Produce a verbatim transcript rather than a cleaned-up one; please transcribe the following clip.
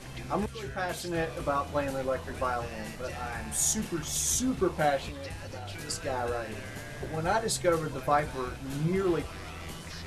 I'm really passionate about playing the electric violin, but I'm super, super passionate about this guy right here. When I discovered the Viper nearly